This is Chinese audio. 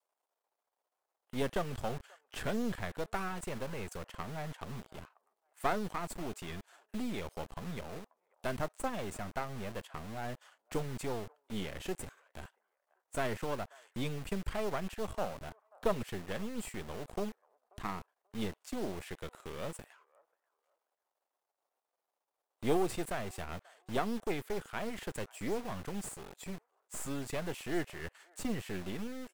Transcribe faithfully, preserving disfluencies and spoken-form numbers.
也正同陈凯歌搭建的那座长安城一样，繁华簇锦，烈火烹油，但它再像当年的长安，终究也是假的。再说了，影片拍完之后呢，更是人去楼空，它也就是个壳子呀。尤其在想杨贵妃还是在绝望中死去，死前的食指竟是淋